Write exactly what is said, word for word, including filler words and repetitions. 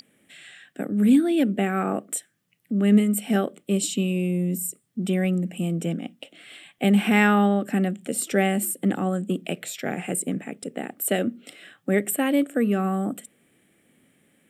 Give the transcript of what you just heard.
but really about women's health issues during the pandemic and how kind of the stress and all of the extra has impacted that. So we're excited for y'all to